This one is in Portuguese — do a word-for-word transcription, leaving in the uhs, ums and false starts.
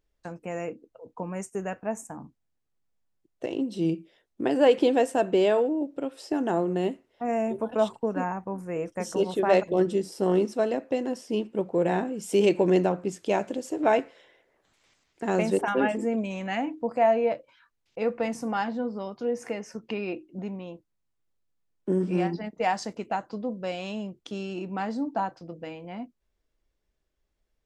achando que era começo de depressão. Entendi. Mas aí quem vai saber é o profissional, né? É, Eu vou acho que procurar, vou ver o que é que eu se vou tiver fazer. condições, vale a pena sim procurar. E se recomendar o psiquiatra, você vai. Às vezes Pensar mais em ajuda. mim, né? Porque aí eu penso mais nos outros e esqueço que, de mim. E a Uhum. gente acha que está tudo bem, que mas não está tudo bem, né?